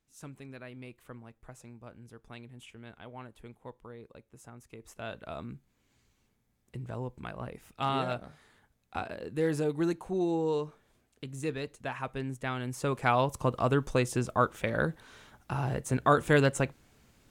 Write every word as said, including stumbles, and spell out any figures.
something that I make from like pressing buttons or playing an instrument. I want it to incorporate like the soundscapes that um, envelop my life. Uh, yeah. uh, there's a really cool exhibit that happens down in SoCal. It's called Other Places Art Fair. Uh, it's an art fair that's like